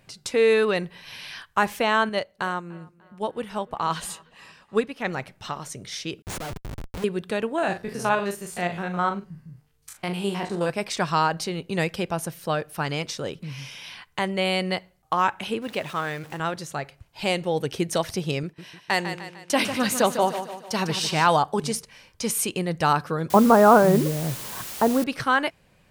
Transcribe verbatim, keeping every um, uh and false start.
to two, and I found that um, what would help us, we became like a passing ship. Like he would go to work because I was the stay-at-home mum, and he had to work extra hard to, you know, keep us afloat financially. Mm-hmm. And then I, he would get home and I would just like handball the kids off to him and, and, and take, take myself, myself off, off to have a shower or just to sit in a dark room on my own. Yeah. And we became,